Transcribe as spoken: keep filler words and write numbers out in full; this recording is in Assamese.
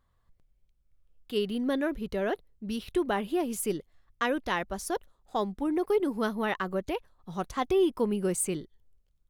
কেইদিনমানৰ ভিতৰত বিষটো বাঢ়ি আহিছিল আৰু তাৰ পাছত সম্পূৰ্ণকৈ নোহোৱা হোৱাৰ আগতে হঠাতেই ই কমি গৈছিল।